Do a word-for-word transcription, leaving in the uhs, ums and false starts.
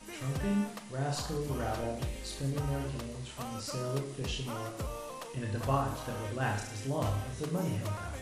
Drunken rascals rabble spending their gains from the sale of fishing oil in a debauch that would last as long as their money held out.